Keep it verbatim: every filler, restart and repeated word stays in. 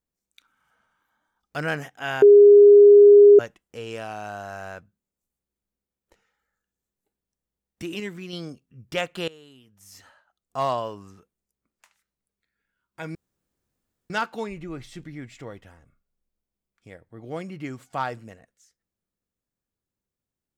an un, uh, but a uh, the intervening decades of. I'm not going to do a super huge story time here. We're going to do five minutes.